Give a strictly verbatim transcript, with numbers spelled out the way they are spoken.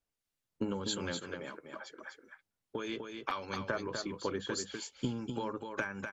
no es una enfermedad ocupacional. Puede aumentarlo, sí, por eso es importante